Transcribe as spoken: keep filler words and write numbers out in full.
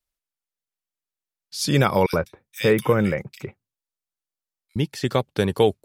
Sinä olet heikoin lenkki. Miksi kapteeni Koukku